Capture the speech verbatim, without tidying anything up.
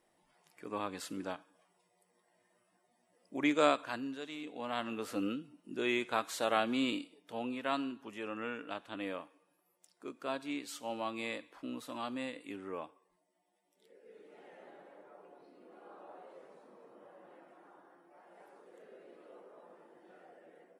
기도하겠습니다. 우리가 간절히 원하는 것은 너희 각 사람이 동일한 부지런을 나타내어 끝까지 소망의 풍성함에 이르러